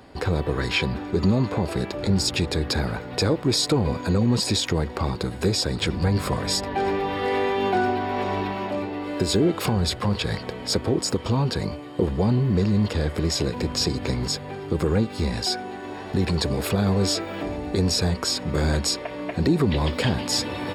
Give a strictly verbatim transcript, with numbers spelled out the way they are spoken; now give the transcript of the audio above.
Collaboration with non-profit Instituto Terra to help restore an almost destroyed part of this ancient rainforest. The Zurich Forest Project supports the planting of one million carefully selected seedlings over eight years, leading to more flowers, insects, birds, and even wild cats